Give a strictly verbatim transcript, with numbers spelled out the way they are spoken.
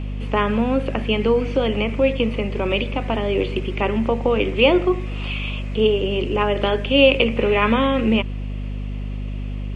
Estamos haciendo uso del network en Centroamérica para diversificar un poco el riesgo. Eh, la verdad que el programa me